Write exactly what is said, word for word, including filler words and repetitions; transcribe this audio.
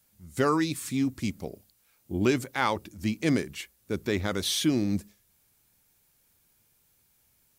Very few people live out the image that they had assumed